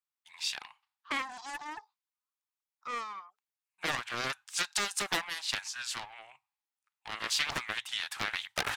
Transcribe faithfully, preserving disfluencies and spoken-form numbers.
影响。嗯，那我觉得这这这方面显示出我们新闻媒体也推了一把。